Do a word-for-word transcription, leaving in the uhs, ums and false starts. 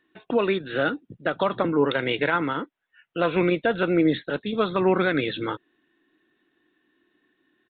Actualitza, d'acord amb l'organigrama, les unitats administratives de l'organisme.